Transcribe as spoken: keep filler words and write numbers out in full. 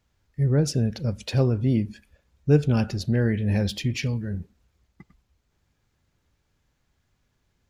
A resident of Tel Aviv, Livnat is married and has two children.